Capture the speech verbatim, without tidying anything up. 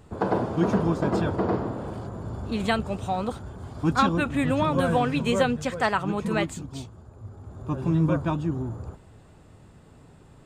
Recule gros, ça tire. Il vient de comprendre. Retire, un peu plus retire, loin, retire, devant ouais, lui, des ouais, hommes tirent à l'arme automatique. Recule, pas prendre une balle perdue, gros.